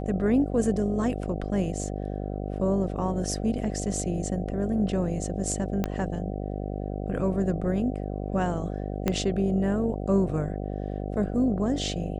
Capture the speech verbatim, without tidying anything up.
The brink was a delightful place, full of all the sweet ecstasies and thrilling joys of a seventh heaven. But over the brink, well, there should be no over, for who was she?